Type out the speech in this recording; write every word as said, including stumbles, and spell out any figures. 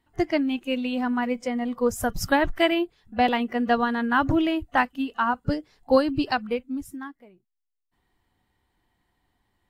करने के लिए हमारे चैनल को सब्सक्राइब करें, बेल आइकन दबाना ना भूलें ताकि आप कोई भी अपडेट मिस ना करें।